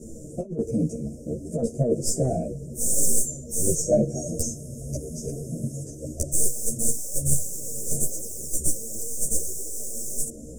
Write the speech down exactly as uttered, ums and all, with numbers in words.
thunder painting. It becomes part of the sky. The sky pattern.